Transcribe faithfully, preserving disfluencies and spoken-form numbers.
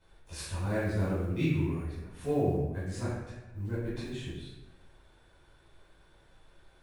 The style is that of a legal writing, formal, exact, and repetitious.